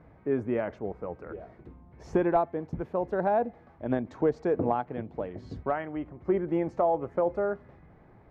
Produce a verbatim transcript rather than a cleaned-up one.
is the actual filter. Yeah. Sit it up into the filter head and then twist it and lock it in place. Ryan, we completed the install of the filter.